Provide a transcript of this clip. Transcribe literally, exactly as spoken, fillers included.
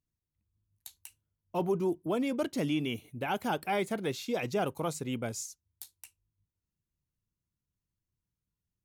Obudu wani burtali ne da aka ƙayatar da shi a jihar Cross Rivers.